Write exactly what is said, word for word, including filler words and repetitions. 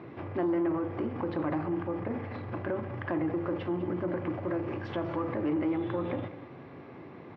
நல்லெண்ணெய் ஊற்றி கொஞ்சம் வடகம் போட்டு அப்புறம் கடுகு கொஞ்சம் உளுந்தம்பருப்பு கூட எக்ஸ்ட்ரா போட்டு வெந்தயம் போட்டு